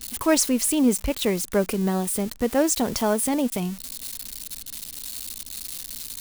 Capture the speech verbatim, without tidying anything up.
Of course, we've seen his pictures, broke in Millicent, but those don't tell us anything.